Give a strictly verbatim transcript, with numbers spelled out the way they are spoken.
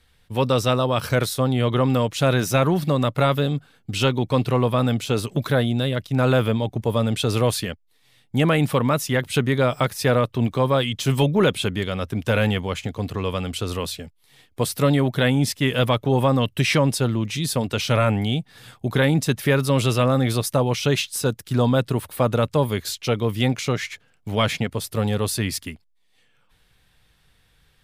Woda zalała Cherson i ogromne obszary zarówno na prawym brzegu kontrolowanym przez Ukrainę, jak i na lewym okupowanym przez Rosję. Nie ma informacji, jak przebiega akcja ratunkowa i czy w ogóle przebiega na tym terenie właśnie kontrolowanym przez Rosję. Po stronie ukraińskiej ewakuowano tysiące ludzi, są też ranni. Ukraińcy twierdzą, że zalanych zostało sześćset kilometrów kwadratowych, z czego większość właśnie po stronie rosyjskiej.